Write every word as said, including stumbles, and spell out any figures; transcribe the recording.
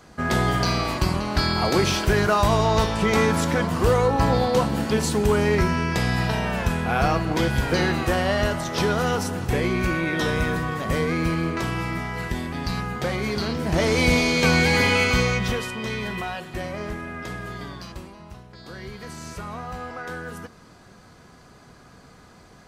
I wish that all kids could grow up this way, out with their dads just baling hay, baling hay, just me and my dad. The greatest summer's